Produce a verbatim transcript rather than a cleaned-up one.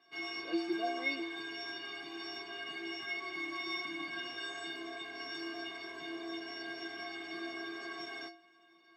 I see that right?